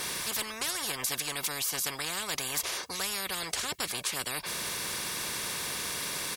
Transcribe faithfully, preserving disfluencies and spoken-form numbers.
even millions of universes and realities layered on top of each other,